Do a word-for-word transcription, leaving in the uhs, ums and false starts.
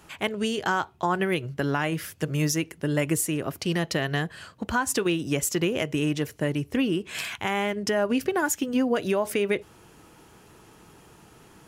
And we are honouring the life, the music, the legacy of Tina Turner, who passed away yesterday at the age of thirty-three. And uh, we've been asking you what your favourite